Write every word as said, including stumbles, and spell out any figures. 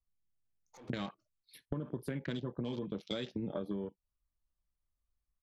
Ja, hundert Prozent kann ich auch genauso unterstreichen. Also